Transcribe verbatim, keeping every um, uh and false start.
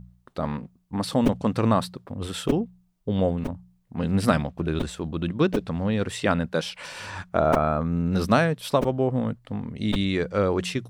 там масового контрнаступу ЗСУ, умовно. Ми не знаємо, куди ЗСУ будуть бити, тому і росіяни теж е, не знають, слава Богу, тому, і е, очікують